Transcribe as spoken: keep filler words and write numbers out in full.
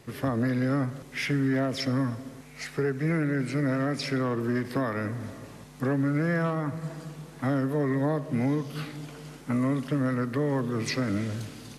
familia și viața spre binele generațiilor viitoare. România a evoluat mult în ultimele două decenii.